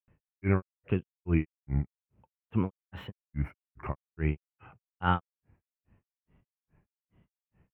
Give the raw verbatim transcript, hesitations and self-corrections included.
universally ultimately country. Um,